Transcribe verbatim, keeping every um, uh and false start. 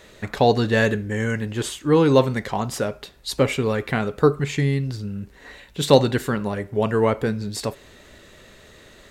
like Call of the Dead and Moon, and just really loving the concept, especially like kind of the perk machines and just all the different like wonder weapons and stuff.